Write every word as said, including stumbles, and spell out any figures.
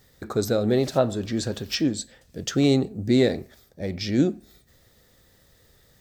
because there are many times where Jews had to choose between being a Jew